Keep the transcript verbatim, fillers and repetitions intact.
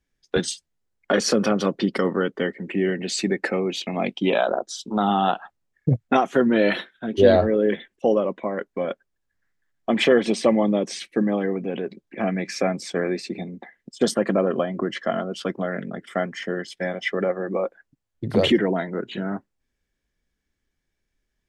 It's I sometimes I'll peek over at their computer and just see the codes, and I'm like, yeah, that's not not for me. I can't Yeah. really pull that apart, but I'm sure it's just someone that's familiar with it. It kind of makes sense, or at least you can. It's just like another language, kind of. It's like learning like French or Spanish or whatever, but Exactly. computer language, you know.